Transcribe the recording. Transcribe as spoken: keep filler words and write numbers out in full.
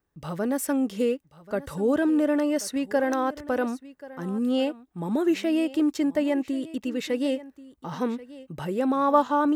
भवनसङ्घे कठोरं निर्णयस्वीकरणात् परम् अन्ये मम विषये किं चिन्तयन्ति इति विषये अहं भयमावहामि।